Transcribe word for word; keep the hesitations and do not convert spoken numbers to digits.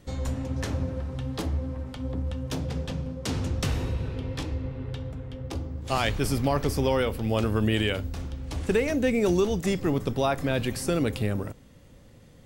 Hi, this is Marco Solorio from One River Media. Today I'm digging a little deeper with the Blackmagic Cinema camera.